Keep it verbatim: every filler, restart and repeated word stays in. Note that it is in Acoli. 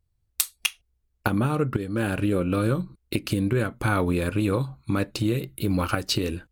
Amaro dwe me aryo loyo i kin dwe apar wiye aryo ma tye i mwaka acel.